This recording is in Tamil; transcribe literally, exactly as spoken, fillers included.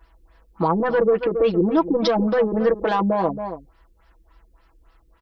மாணவர்கள் கிட்ட இன்னும் கொஞ்சம் அன்பா இருந்திருக்கலாமோ?